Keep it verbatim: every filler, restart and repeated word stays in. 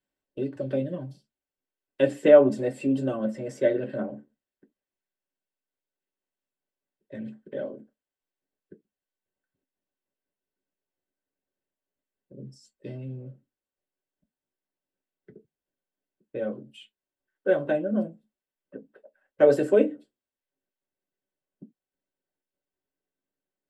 Ele não tá indo, não. É Field, né? Field não, é sem esse L no final. É Field. Tem... Field. Não, tá indo, não. Pra você foi?